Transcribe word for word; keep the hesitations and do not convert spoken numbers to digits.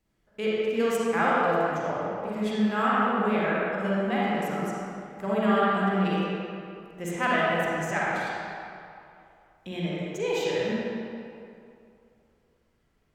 It feels out of control because you're not aware of the mechanisms going on underneath this habit that's been established. In addition,